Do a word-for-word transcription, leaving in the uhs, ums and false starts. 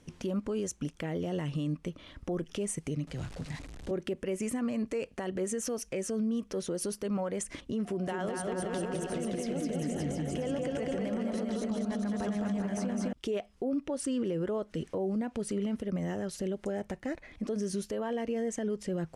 tiempo y explicarle a la gente por qué se tiene que vacunar. Porque precisamente tal vez esos, esos mitos o esos temores infundados, ¿qué es lo que pretendemos nosotros con una campaña de vacunación? Que un posible brote o una posible enfermedad a usted lo puede atacar. Entonces usted va al área de salud, se vacuna